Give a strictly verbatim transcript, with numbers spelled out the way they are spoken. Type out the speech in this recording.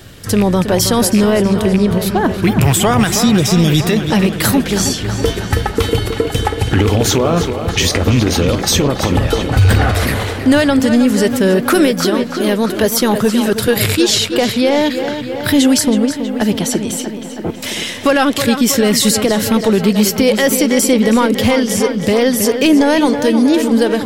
Justement d'impatience, Noël Anthony, bonsoir. Oui, bonsoir, merci, merci de m'inviter. Avec grand plaisir. Le Grand Soir, jusqu'à vingt-deux heures sur la première. Noël Anthony, vous êtes euh, comédien, et avant de passer en revue votre riche carrière, réjouissons-nous avec A C D C. Voilà un cri qui se laisse jusqu'à la fin pour le déguster. A C D C évidemment avec Hells Bells. Et Noël Anthony, vous nous avez